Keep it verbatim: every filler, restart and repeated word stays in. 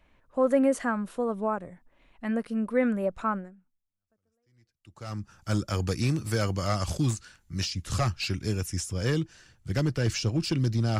holding his helm full of water, and looking grimly upon them. תוקם על ארבעים וארבעה אחוז משטחה של ארץ ישראל, וגם את האפשרות של מדינה